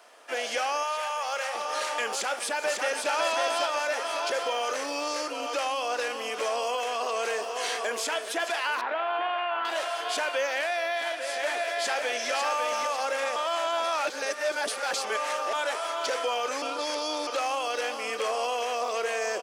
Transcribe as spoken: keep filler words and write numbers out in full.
یاره امشب شب دلداره که بارون داره میباره، امشب شب احرار، شب عشق، شب یاره لده مش مشمه که بارون